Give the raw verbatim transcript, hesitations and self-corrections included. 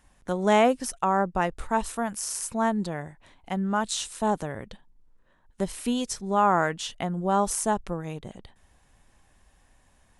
The legs are by preference slender and much feathered, the feet large and well separated.